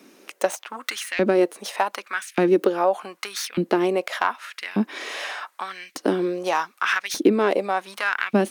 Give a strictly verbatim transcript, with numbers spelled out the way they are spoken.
dass du dich selber jetzt nicht fertig machst, weil wir brauchen dich und deine Kraft, ja. Und ähm, ja, habe ich immer, immer wieder, aber es